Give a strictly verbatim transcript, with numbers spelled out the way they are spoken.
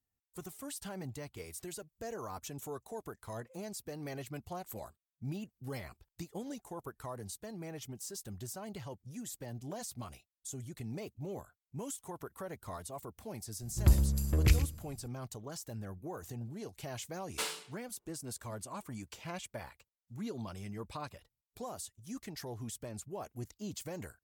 For the first time in decades, there's a better option for a corporate card and spend management platform. Meet Ramp, the only corporate card and spend management system designed to help you spend less money so you can make more. Most corporate credit cards offer points as incentives, but those points amount to less than their worth in real cash value. Ramp's business cards offer you cash back, real money in your pocket. Plus, you control who spends what with each vendor.